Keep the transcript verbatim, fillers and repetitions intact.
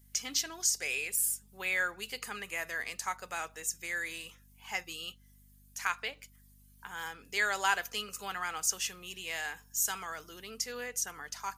intentional space where we could come together and talk about this very heavy topic. Um, there are a lot of things going around on social media. Some are alluding to it, some are talking